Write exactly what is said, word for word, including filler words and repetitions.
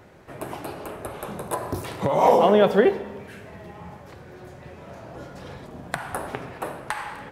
Oh. I only got three?